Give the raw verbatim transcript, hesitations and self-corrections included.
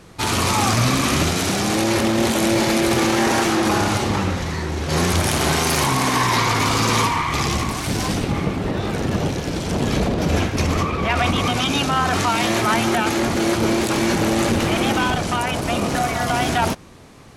Yeah, we need to mini modify and lined up. Mini modify and make sure you're lined up.